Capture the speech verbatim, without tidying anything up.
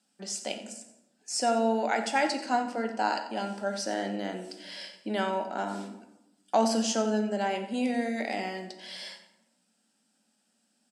things. So I try to comfort that young person and, you know, um, also show them that I am here and